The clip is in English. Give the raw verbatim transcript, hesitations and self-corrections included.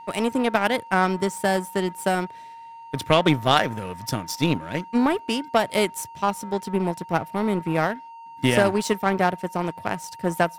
anything about it. Um, this says that it's um, it's probably Vive though if it's on Steam, right? Might be, but it's possible to be multi-platform in V R. Yeah. So we should find out if it's on the Quest because that's